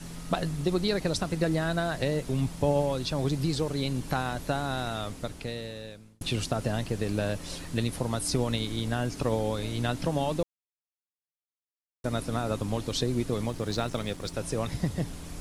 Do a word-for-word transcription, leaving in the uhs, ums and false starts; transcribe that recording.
Ma devo dire che la stampa italiana è un po', diciamo così, disorientata, perché ci sono state anche del, delle informazioni in altro, in altro modo. L'Internazionale ha dato molto seguito e molto risalto alla mia prestazione.